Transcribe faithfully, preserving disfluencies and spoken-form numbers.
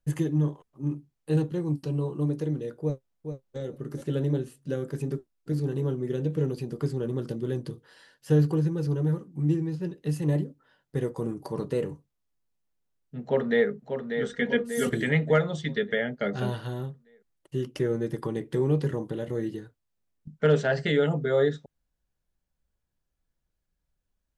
Es que no, mm, esa pregunta no, no me terminé de cua- cuadrar, porque es que el animal, la vaca siento que es un animal muy grande, pero no siento que es un animal tan violento. ¿Sabes cuál se me hace una mejor? Un mismo escen- escenario, pero con un cordero. Un cordero. Los que te, los que Sí, tienen cuernos y te pegan cabezazos. ajá. Sí, que donde te conecte uno te rompe la rodilla. Pero sabes que yo los veo es